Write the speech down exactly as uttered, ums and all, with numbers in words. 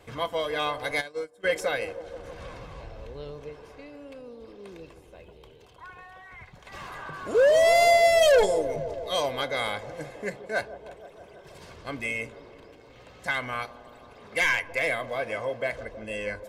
It's my fault, y'all. I got a little too excited. A little bit too excited. Woo! Oh my God. I'm dead. Time out. God damn, boy, I did a whole backflip in there.